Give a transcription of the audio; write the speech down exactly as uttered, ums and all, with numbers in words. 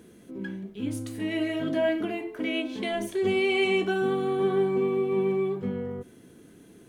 Ist für dein glückliches Leben